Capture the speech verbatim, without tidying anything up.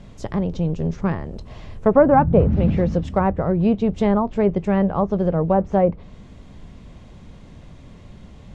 to any change in trend. For further updates, make sure to subscribe to our YouTube channel, Trade the Trend. Also visit our website,